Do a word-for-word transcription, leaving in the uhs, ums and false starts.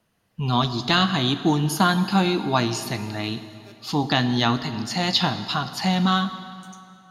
我依家喺半山區衛城里，附近有停車場泊車嗎